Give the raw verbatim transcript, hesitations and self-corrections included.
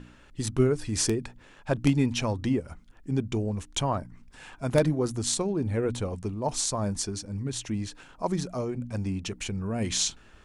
His birth, he said, had been in Chaldea, in the dawn of time, and that he was the sole inheritor of the lost sciences and mysteries of his own and the Egyptian race.